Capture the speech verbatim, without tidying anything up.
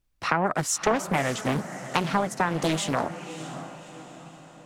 power of stress management, and how it's foundational.